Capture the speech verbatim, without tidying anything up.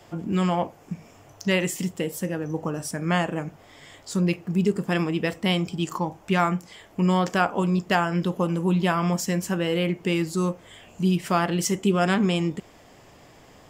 non ho le ristrettezze che avevo con l'A S M R. Sono dei video che faremo divertenti, di coppia, una volta ogni tanto, quando vogliamo, senza avere il peso di farli settimanalmente.